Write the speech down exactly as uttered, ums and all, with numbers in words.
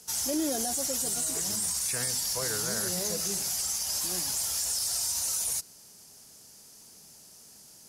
Giant spider there.